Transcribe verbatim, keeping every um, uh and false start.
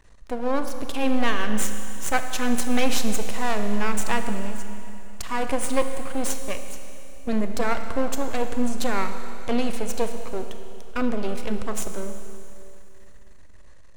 The wolves became lambs, such transformations occur in last agonies. Tigers lick the crucifix. When the dark portal opens ajar, belief is difficult, unbelief impossible.